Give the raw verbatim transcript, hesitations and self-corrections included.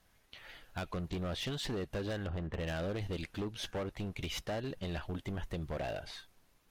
A continuación se detallan los entrenadores del Club Sporting Cristal en las últimas temporadas.